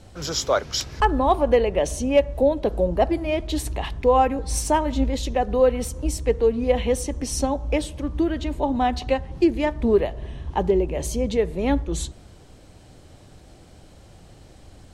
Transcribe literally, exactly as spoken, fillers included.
históricos. A nova delegacia conta com gabinetes, cartório, sala de investigadores, inspetoria, recepção, estrutura de informática e viatura. A delegacia de eventos